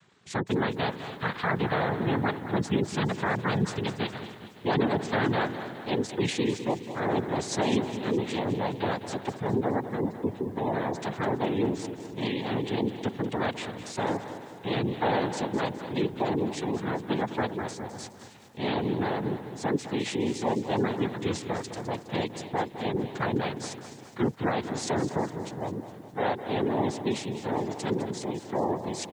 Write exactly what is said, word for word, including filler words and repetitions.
One would find out in species that are the same engine like that to perform the work or as to how they use the engine in different directions. So in birds it might be evolution have bigger flight muscles. In um, some species um, they might reproduce faster like pigs, but in primates group life is so important to them that in all species there are the tendency for this